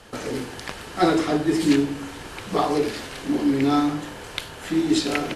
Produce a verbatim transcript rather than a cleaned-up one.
أنا أتحدث من بعض المؤمنات في